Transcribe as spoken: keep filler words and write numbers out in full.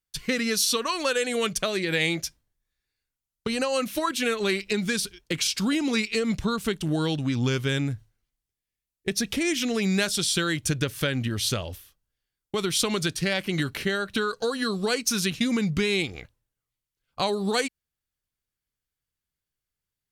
It's hideous, so don't let anyone tell you it ain't. But you know, unfortunately, in this extremely imperfect world we live in, it's occasionally necessary to defend yourself, whether someone's attacking your character or your rights as a human being. Our right